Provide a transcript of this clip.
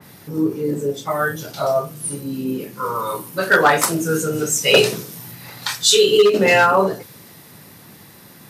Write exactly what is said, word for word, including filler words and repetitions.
who is in charge of the um, liquor licenses in the state. She emailed